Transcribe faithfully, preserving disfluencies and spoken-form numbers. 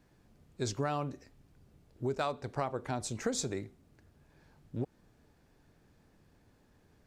is ground without the proper concentricity,